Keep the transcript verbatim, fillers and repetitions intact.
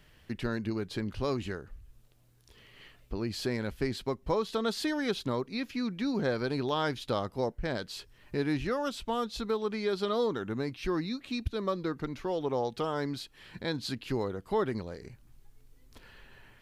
returned to its enclosure. Police say in a Facebook post, on a serious note, if you do have any livestock or pets, it is your responsibility as an owner to make sure you keep them under control at all times and secured accordingly.